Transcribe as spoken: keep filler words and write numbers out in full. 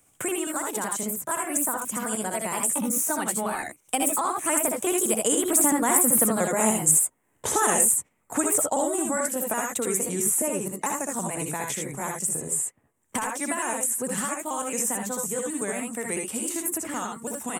premium luggage options, buttery soft Italian leather bags, and so much more. And it's all priced at fifty to eighty percent less than similar brands. Plus, Quince only works with factories that use safe and ethical manufacturing practices. Pack your bags with high-quality essentials you'll be wearing for vacations to come with Quince.